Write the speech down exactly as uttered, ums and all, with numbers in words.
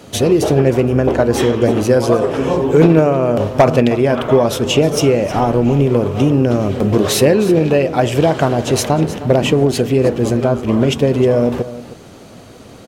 Este un eveniment care se organizează în parteneriat cu o asociație a românilor din Bruxelles, unde aș vrea ca în acest an Brașovul să fie reprezentat prin meșteri